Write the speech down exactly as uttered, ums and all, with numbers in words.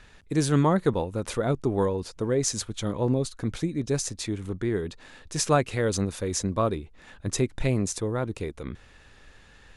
It is remarkable that throughout the world, the races which are almost completely destitute of a beard dislike hairs on the face and body, and take pains to eradicate them.